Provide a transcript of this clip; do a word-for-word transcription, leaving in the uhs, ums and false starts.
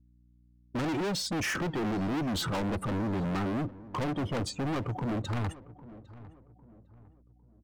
Meine ersten Schritte in den Lebensraum der Familie Mann konnte ich als junger Dokumentar